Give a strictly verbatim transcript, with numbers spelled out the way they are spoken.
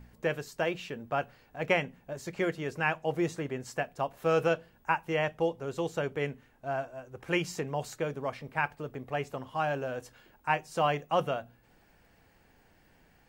devastation. But again, uh, security has now obviously been stepped up further at the airport. There has also been uh, uh, the police in Moscow, the Russian capital, have been placed on high alert outside other